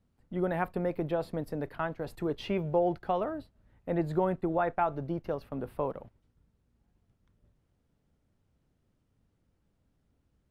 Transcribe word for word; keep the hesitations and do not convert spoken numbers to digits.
you're going to have to make adjustments in the contrast to achieve bold colors, and it's going to wipe out the details from the photo.